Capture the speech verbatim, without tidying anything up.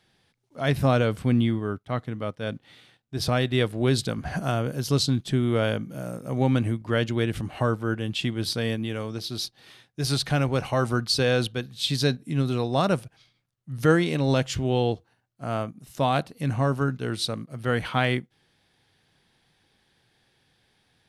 I thought of when you were talking about that, this idea of wisdom. Uh, I was listening to uh, a woman who graduated from Harvard, and she was saying, you know, this is this is kind of what Harvard says, but she said, you know, there's a lot of very intellectual uh, thought in Harvard. There's um, a very high